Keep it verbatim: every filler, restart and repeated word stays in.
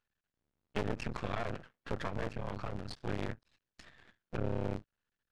也是挺可爱的，这长得也挺好看的，所以，嗯，